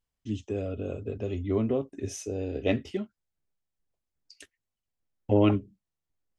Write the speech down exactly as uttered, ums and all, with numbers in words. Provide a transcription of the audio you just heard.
der, der, der Region dort ist äh, Rentier. Und